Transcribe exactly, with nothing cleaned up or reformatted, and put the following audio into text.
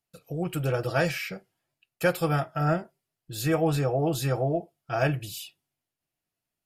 route de la Drèche, quatre-vingt-un, zéro zéro zéro à Albi